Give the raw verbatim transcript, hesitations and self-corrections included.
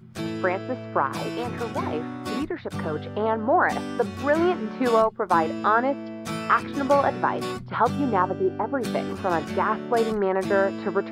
Frances Fry and her wife, leadership coach Anne Morris, the brilliant duo provide honest, actionable advice to help you navigate everything from a gaslighting manager to return